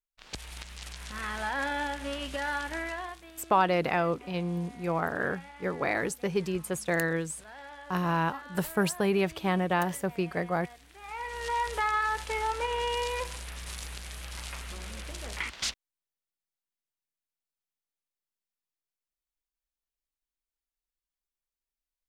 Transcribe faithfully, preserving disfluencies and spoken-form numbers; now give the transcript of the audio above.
spotted out in your your wares. The Hadid sisters, uh, the First Lady of Canada, Sophie Gregoire.